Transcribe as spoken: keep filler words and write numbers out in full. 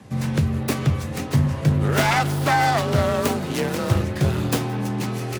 I follow your call.